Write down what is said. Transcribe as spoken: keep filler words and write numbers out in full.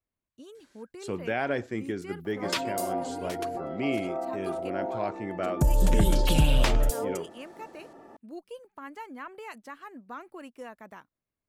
So that, I think, is the biggest challenge, like, for me, is when I'm talking about students, uh, you know. Booking panja nyam reya jahan bang ko rika akada.